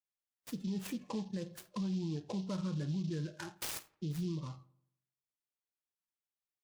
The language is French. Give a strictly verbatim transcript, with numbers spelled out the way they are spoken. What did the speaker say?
C'est une suite complète en ligne comparable à Google Apps et Zimbra.